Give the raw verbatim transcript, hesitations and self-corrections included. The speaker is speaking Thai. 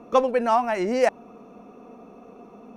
ก็มึงเป็นน้องไงไอ้เหี้ย